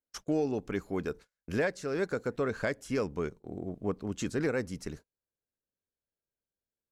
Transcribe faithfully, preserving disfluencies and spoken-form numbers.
в школу приходят, для человека, который хотел бы вот, учиться, или родителей.